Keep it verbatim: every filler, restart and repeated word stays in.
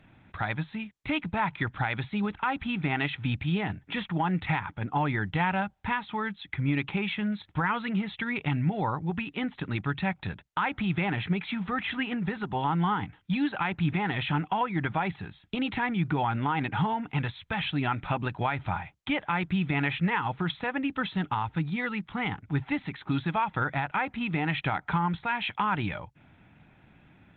Privacy? Take back your privacy with IPVanish V P N. Just one tap and all your data, passwords, communications, browsing history, and more will be instantly protected. IPVanish makes you virtually invisible online. Use IPVanish on all your devices, anytime you go online at home, and especially on public Wi-Fi. Get IPVanish now for seventy percent off a yearly plan with this exclusive offer at ipvanish dot com slash audio.